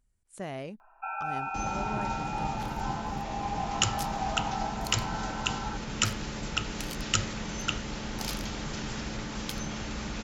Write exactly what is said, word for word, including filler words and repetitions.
Say, I am all right with